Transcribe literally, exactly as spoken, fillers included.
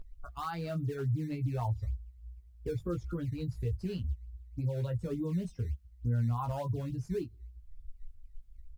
I am there, you may be also. There's First Corinthians fifteen. Behold, I tell you a mystery. We are not all going to sleep.